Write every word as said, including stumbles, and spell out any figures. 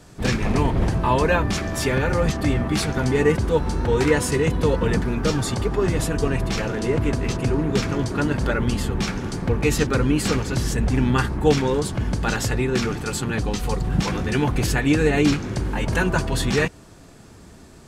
No, ahora si agarro esto y empiezo a cambiar esto, podría hacer esto, o le preguntamos, ¿y qué podría hacer con esto? Y la realidad es que, es que lo único que estamos buscando es permiso, porque ese permiso nos hace sentir más cómodos para salir de nuestra zona de confort. Cuando tenemos que salir de ahí, hay tantas posibilidades.